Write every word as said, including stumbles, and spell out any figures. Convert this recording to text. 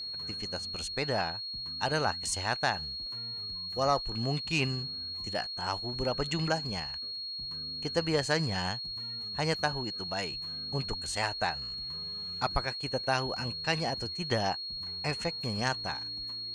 aktivitas bersepeda adalah kesehatan. Walaupun mungkin tidak tahu berapa jumlahnya, kita biasanya hanya tahu itu baik untuk kesehatan. Apakah kita tahu angkanya atau tidak, efeknya nyata.